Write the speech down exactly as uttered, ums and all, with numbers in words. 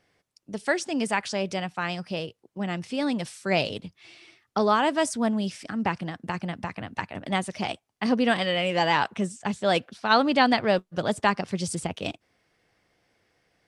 the first thing is actually identifying, okay, when I'm feeling afraid, a lot of us, when we, f- I'm backing up, backing up, backing up, backing up, and that's okay. I hope you don't edit any of that out because I feel like follow me down that road, but let's back up for just a second.